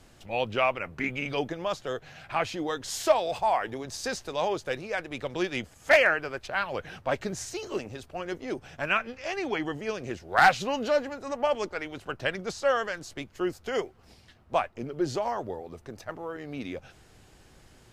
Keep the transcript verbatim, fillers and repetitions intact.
Small job and a big ego can muster how she worked so hard to insist to the host that he had to be completely fair to the channeler by concealing his point of view and not in any way revealing his rational judgment to the public that he was pretending to serve and speak truth to. But in the bizarre world of contemporary media,